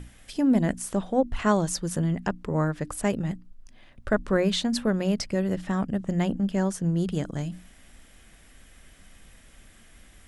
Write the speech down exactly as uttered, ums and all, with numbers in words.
few minutes, the whole palace was in an uproar of excitement. Preparations were made to go to the Fountain of the Nightingales immediately.